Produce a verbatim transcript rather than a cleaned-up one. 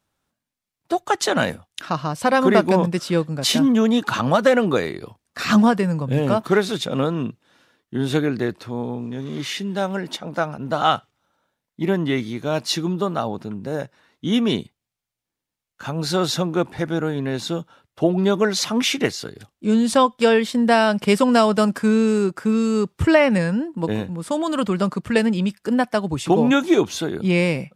똑같잖아요. 하하, 사람은 바뀌었는데 지역은 같다. 친윤이 강화되는 거예요. 강화되는 겁니까? 네, 그래서 저는 윤석열 대통령이 신당을 창당한다 이런 얘기가 지금도 나오던데 이미 강서 선거 패배로 인해서 동력을 상실했어요. 윤석열 신당 계속 나오던 그, 그 플랜은 뭐, 네. 뭐 소문으로 돌던 그 플랜은 이미 끝났다고 보시고. 동력이 없어요. 예.